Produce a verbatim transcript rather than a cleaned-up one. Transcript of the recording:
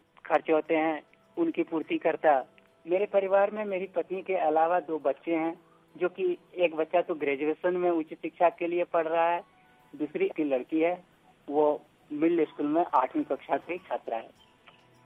खर्च होते हैं उनकी पूर्ति करता। मेरे परिवार में मेरी पत्नी के अलावा दो बच्चे हैं, जो कि एक बच्चा तो ग्रेजुएशन में उच्च शिक्षा के लिए पढ़ रहा है, दूसरी की लड़की है वो मिडिल स्कूल में आठवीं कक्षा की छात्रा है।